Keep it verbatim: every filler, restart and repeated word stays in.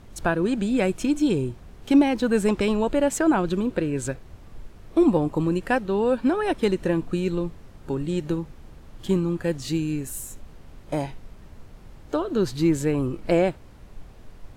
para o E B I T D A, que mede o desempenho operacional de uma empresa. Um bom comunicador não é aquele tranquilo, polido, que nunca diz é. Todos dizem é.